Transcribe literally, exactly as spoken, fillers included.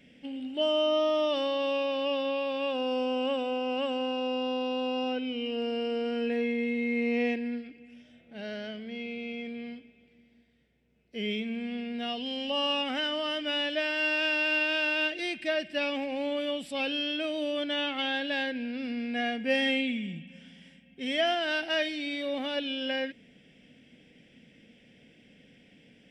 الضالين آمين. إن الله وملائكته يصلون على النبي يا أيها الذين